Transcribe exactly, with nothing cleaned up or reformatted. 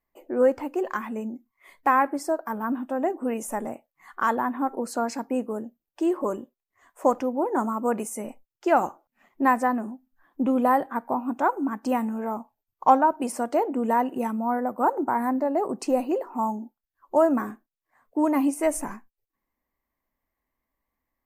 ৰৈ থাকিল আহলিন। তাৰ পিছত আলানহঁতলৈ ঘূৰি চালে। আলানহঁত ওচৰ চাপি গ'ল। কি হ'ল? ফটোবোৰ নমাব দিছে। কিয়? নাজানো। দুলাল আকহঁতক মাতি আনো ৰ। অলপ পিছতে দুলাল ইয়ামৰ লগত বাৰাণ্ডালৈ উঠি আহিল হং। ঐ মা, কোন আহিছে চা।